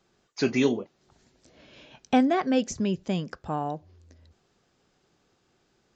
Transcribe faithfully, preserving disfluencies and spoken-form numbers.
to deal with. And that makes me think, Paul,